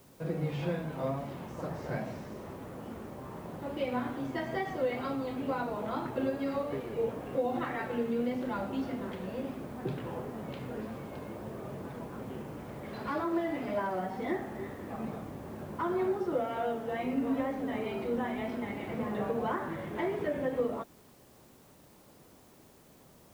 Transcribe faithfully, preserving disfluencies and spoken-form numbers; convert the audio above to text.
Definition of success. Okay, ma. This success ဆိုရင်အောင်မြင်မှုပါပေါ့နော်ဘယ်လိုမျိုးကိုဟာတာဘယ်လိုမျိုးလဲဆိုတာကိုသိချင်တာလေအားလုံးပဲမင်္ဂလာပါရှင်အောင်မြင်မှုဆိုတာတော့ blind ရရှိနိုင်တဲ့ကြိုးစားရရှိနိုင်တဲ့အရာတစ်ခုပါအဲ့ဒီ success ကို